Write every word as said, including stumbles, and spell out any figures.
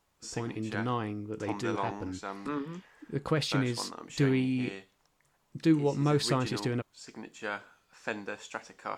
point in denying that they Tom do happen. Um, mm-hmm. The question is, do we here. do what is most scientists do in a signature Fender Stratocaster